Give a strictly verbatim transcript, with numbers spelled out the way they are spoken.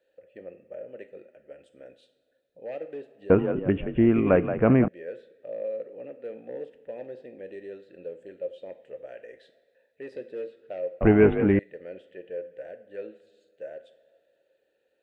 human biomedical advancements. Water-based gels, which feel like gummy bears, are one of the most promising materials in the field of soft robotics. Researchers have previously demonstrated that gels that